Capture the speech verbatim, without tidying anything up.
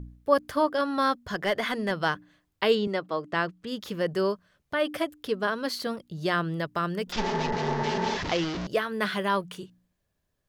ꯄꯣꯠꯊꯣꯛ ꯑꯃ ꯐꯒꯠꯍꯟꯅꯕ ꯑꯩꯅ ꯄꯥꯎꯇꯥꯛ ꯄꯤꯈꯤꯕꯗꯨ ꯄꯥꯏꯈꯠꯈꯤꯕ ꯑꯃꯁꯨꯡ ꯌꯥꯝꯅ ꯄꯥꯝꯅꯈꯤꯕ꯫ ꯑꯩ ꯌꯥꯝꯅ ꯍꯔꯥꯎꯈꯤ꯫